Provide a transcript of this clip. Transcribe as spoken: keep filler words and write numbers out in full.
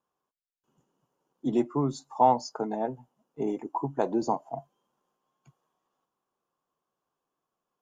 Il épouse France Connell et le couple a deux enfants.